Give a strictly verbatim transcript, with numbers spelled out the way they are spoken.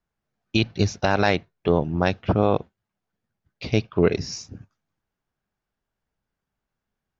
It is allied to microcachrys.